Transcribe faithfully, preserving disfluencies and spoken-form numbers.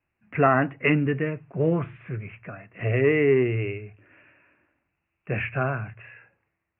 plant Ende der Großzügigkeit. Hey, der Staat